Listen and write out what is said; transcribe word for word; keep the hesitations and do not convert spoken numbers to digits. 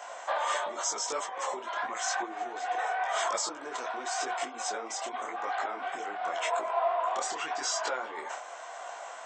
В состав входит морской воздух. Особенно это относится к венецианским рыбакам и рыбачкам. Послушайте старые